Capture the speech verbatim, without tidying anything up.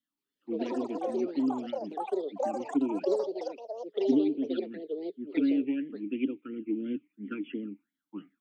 이스라엘과는 이백일억 달러 규모의 군사 지원과